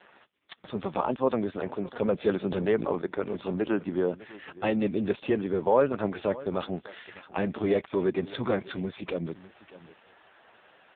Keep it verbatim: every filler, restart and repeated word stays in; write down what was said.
Das ist unsere Verantwortung, wir sind ein kommerzielles Unternehmen, aber wir können unsere Mittel, die wir einnehmen, investieren, wie wir wollen und haben gesagt, wir machen ein Projekt, wo wir den Zugang zur Musik ermöglichen.